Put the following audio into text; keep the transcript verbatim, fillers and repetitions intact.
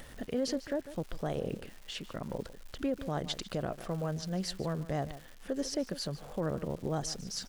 But it is a dreadful plague, she grumbled, to be obliged to get up from one's nice warm bed for the sake of some horrid old lessons.